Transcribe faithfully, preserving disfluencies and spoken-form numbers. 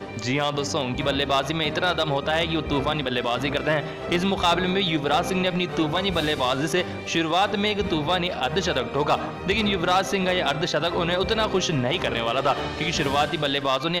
जी हाँ दोस्तों, उनकी बल्लेबाजी में इतना दम होता है कि वो तूफानी बल्लेबाजी करते हैं। इस मुकाबले में युवराज सिंह ने अपनी तूफानी बल्लेबाजी से शुरुआत में एक तूफानी अर्धशतक ठोका, लेकिन युवराज सिंह का यह अर्धशतक उन्हें उतना खुश नहीं करने वाला था, क्योंकि शुरुआती बल्लेबाजों ने